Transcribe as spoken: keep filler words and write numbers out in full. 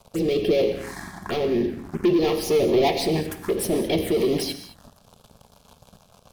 make it um, big enough so that we actually have to put some effort into